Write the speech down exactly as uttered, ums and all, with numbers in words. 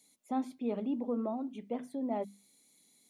s'inspire librement du personnage.